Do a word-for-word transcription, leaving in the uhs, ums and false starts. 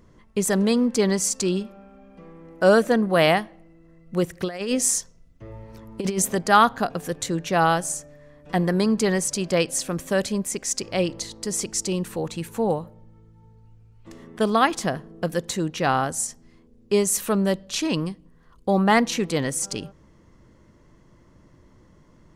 is a Ming Dynasty earthenware with glaze. It is the darker of the two jars, and the Ming Dynasty dates from thirteen sixty-eight to sixteen forty-four. The lighter of the two jars is from the Qing or Manchu Dynasty.